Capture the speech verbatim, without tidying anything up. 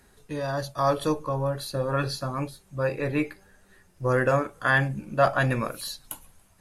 He has also covered several songs by Eric Burdon and The Animals.